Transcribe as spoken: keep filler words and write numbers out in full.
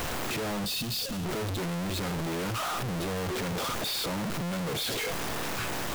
quarante-six, impasse de la Musardière, zéro quatre, cent, Manosque.